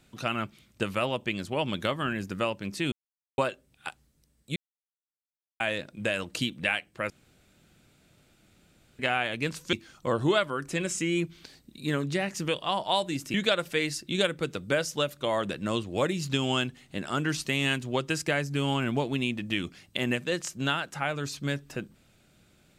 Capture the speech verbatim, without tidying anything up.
kind of developing as well. McGovern is developing too. But you guy that'll keep Dak Prescott guy against Philly or whoever, Tennessee, you know, Jacksonville, all, all these teams. You got to face, you got to put the best left guard that knows what he's doing and understands what this guy's doing and what we need to do. And if it's not Tyler Smith to